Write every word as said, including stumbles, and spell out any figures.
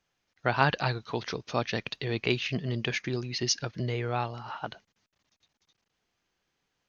Rahad Agricultural Project irrigation and industrial uses of Nayralahad.